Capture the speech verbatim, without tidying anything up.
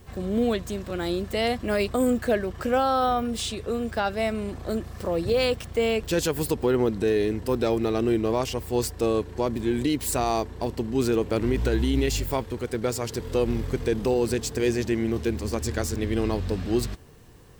Cu mult timp înainte, noi încă lucrăm și încă avem în proiecte. Ceea ce a fost o problemă de întotdeauna la noi în oraș a fost uh, probabil lipsa autobuzelor pe anumită linie și faptul că trebuia să așteptăm câte douăzeci treizeci de minute într-o stație ca să ne vină un autobuz.